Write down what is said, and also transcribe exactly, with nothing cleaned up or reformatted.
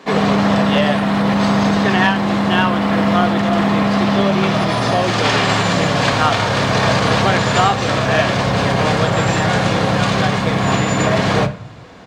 Yeah. What's going to happen is now it's going to probably go into stability into exposure. It's going to stop it. Yeah. What they're going to have to do is now try to get it on in there.